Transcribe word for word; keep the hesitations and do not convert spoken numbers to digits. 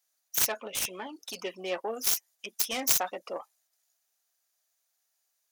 Sur le chemin qui devenait rose, Étienne s'arrêta.